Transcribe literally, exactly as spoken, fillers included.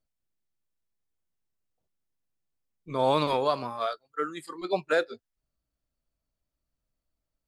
No, no, vamos a comprar el uniforme completo.